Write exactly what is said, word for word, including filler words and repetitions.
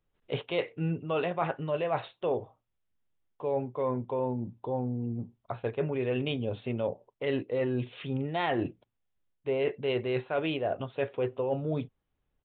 Es que no les ba- no le bastó con, con, con, con hacer que muriera el niño, sino el, el final de, de, de esa vida, no sé, fue todo muy